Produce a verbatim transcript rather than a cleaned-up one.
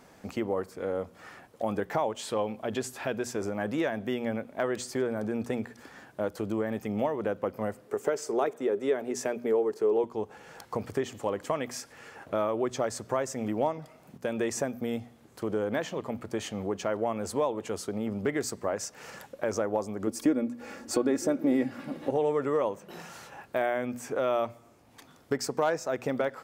keyboard uh, on their couch. So I just had this as an idea, and being an average student, I didn't think uh, to do anything more with that, but my professor liked the idea, and he sent me over to a local competition for electronics, uh, which I surprisingly won. Then they sent me to the national competition, which I won as well, which was an even bigger surprise, as I wasn't a good student. So they sent me all over the world. And uh, big surprise, I came back